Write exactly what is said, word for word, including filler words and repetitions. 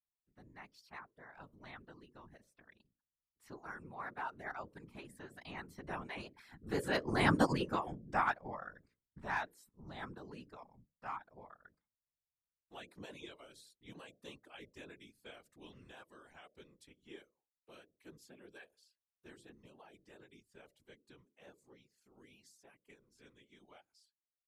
the next chapter of Lambda legal history. To learn more about their open cases and to donate, visit lambda legal dot org. That's lambda legal dot org. Like many of us, you might think identity theft will never happen to you. But consider this. There's a new identity theft victim every three seconds in the U S